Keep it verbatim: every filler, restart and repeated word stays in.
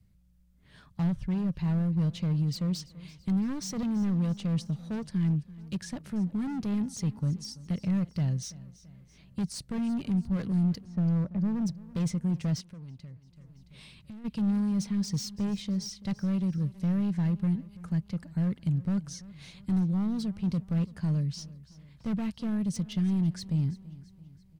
All three are power wheelchair users, and they're all sitting in their wheelchairs the whole time, except for one dance sequence that Eric does. It's spring in Portland, so everyone's basically dressed for winter. Eric and Yulia's house is spacious, decorated with very vibrant, eclectic art and books, and the walls are painted bright colors. Their backyard is a giant expanse.